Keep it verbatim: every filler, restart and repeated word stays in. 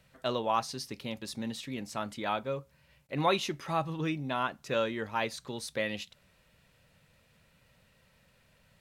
El Oasis, the campus ministry in Santiago, and why you should probably not tell your high school Spanish